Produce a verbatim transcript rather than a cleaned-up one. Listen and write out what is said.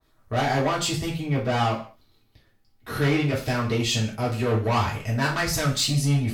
right? I want you thinking about creating a foundation of your why. And that might sound cheesy and you